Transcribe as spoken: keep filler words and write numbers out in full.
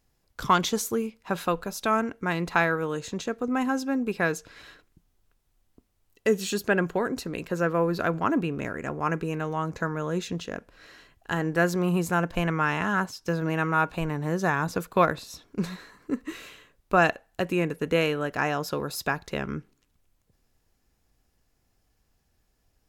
consciously have focused on my entire relationship with my husband, because it's just been important to me, because I've always, I want to be married. I want to be in a long-term relationship. And it doesn't mean he's not a pain in my ass. Doesn't mean I'm not a pain in his ass, of course. But at the end of the day, like, I also respect him